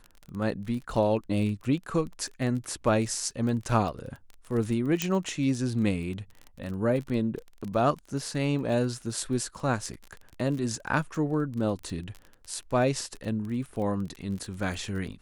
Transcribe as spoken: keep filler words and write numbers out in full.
might be called a pre-cooked and spiced Emmentaler, for the original cheese is made and ripened about the same as the Swiss classic, and is afterward melted, spiced, and reformed into Vacherin.